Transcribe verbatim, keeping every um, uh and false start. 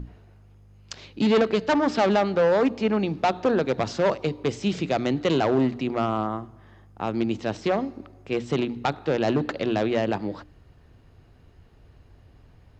Y de lo que estamos hablando hoy tiene un impacto en lo que pasó específicamente en la última administración, que es el impacto de la L U C en la vida de las mujeres.